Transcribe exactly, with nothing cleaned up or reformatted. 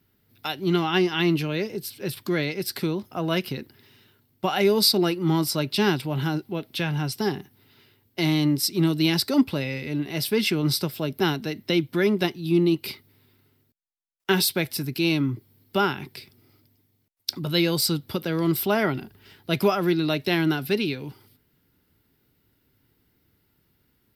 I, you know, I, I enjoy it. It's it's great. It's cool. I like it. But I also like mods like Jad, what has what Jad has there. And, you know, the S Gunplay and S Visual and stuff like that. They, they bring that unique aspect to the game back, but they also put their own flair on it. Like what I really like there in that video